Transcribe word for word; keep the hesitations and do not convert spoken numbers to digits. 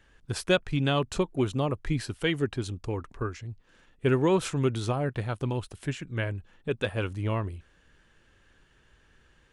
The step he now took was not a piece of favoritism toward Pershing. It arose from a desire to have the most efficient men at the head of the army.